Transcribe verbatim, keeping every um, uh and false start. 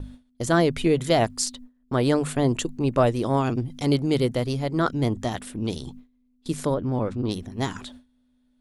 As I appeared vexed, my young friend took me by the arm and admitted that he had not meant that for me. He thought more of me than that.